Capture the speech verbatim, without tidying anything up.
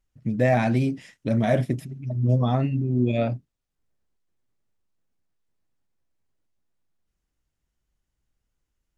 مضايق عليه لما عرفت فجأة ان هو عنده.